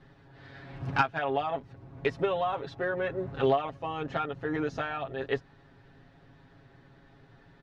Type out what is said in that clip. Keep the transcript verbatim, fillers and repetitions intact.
I've had a lot of, it's been a lot of experimenting and a lot of fun trying to figure this out, and it, it's